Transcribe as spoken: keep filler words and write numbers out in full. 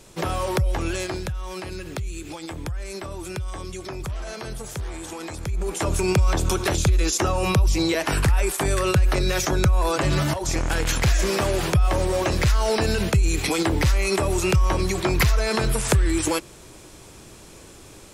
Now rolling down in the deep. When your brain goes numb, you can call that mental freeze. When these people talk too much, put that shit in slow motion. Yeah, I feel like an astronaut in the ocean. Ay, what you know about rolling down in the deep? When your brain goes numb, you can call that mental freeze. When